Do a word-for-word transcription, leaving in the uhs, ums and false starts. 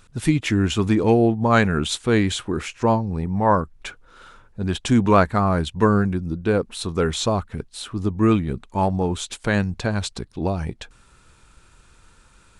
The features of the old miner's face were strongly marked, and his two black eyes burned in the depths of their sockets with a brilliant, almost fantastic light.